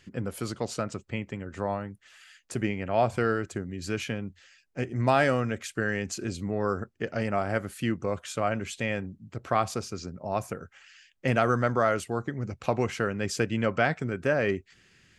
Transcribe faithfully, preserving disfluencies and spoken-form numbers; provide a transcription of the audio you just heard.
in the physical sense of painting or drawing, to being an author, to a musician. My own experience is more, you know, I have a few books, so I understand the process as an author. And I remember I was working with a publisher and they said, you know, back in the day,